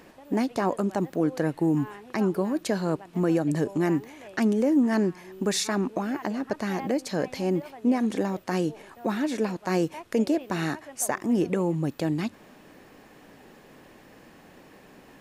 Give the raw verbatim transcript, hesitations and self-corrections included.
Ná chào âm tâm pùl trà gùm, anh gó chờ hợp mời dòm thử ngăn, anh lỡ ngăn, bật xăm hóa alapata đỡ trở then, nhằm lao tay, hóa lao tay, kênh ghép bà, xã nghĩa đô mời cho nách.